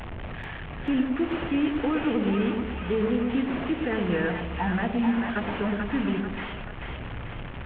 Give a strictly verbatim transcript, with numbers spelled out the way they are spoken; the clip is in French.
Il poursuit aujourd'hui des études supérieures en administration publique.